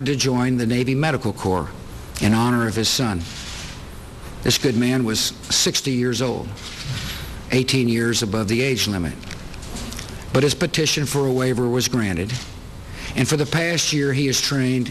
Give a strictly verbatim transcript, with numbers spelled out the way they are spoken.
to join the Navy Medical Corps in honor of his son. This good man was sixty years old, eighteen years above the age limit. But his petition for a waiver was granted, and for the past year he has trained